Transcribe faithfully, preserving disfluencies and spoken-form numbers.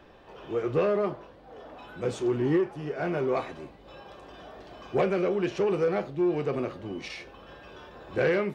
واداره مسؤوليتي انا لوحدي، وانا اللي اقول الشغل ده ناخده وده ما ناخدوش، ده ينفع